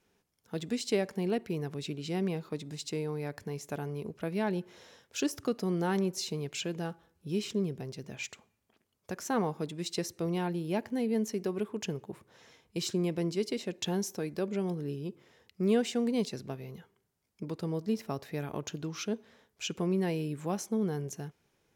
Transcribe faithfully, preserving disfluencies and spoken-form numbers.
Choćbyście jak najlepiej nawozili ziemię, choćbyście ją jak najstaranniej uprawiali, wszystko to na nic się nie przyda, jeśli nie będzie deszczu. Tak samo, choćbyście spełniali jak najwięcej dobrych uczynków, jeśli nie będziecie się często i dobrze modlili, nie osiągniecie zbawienia, bo to modlitwa otwiera oczy duszy, przypomina jej własną nędzę